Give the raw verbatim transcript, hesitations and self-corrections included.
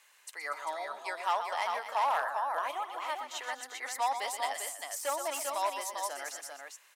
For your home, your health, and your car. Why don't you have insurance for your small business? So many small business owners